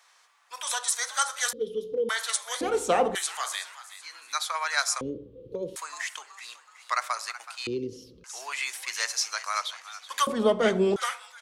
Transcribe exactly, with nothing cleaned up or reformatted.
Não tô satisfeito por causa que as pessoas prometem as coisas e elas sabem o que eles estão fazendo. E na sua avaliação, qual foi o estopim para fazer com que eles hoje fizessem essas declarações? Porque eu fiz uma pergunta